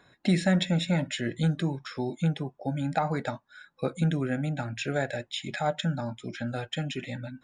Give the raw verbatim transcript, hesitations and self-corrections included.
第三阵线指印度除印度国民大会党和印度人民党之外的其他政党组成的政治联盟。